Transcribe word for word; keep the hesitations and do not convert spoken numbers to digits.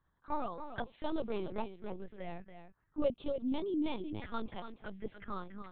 Karl, a celebrated wrestler, was there, who had killed many men in contests of this kind.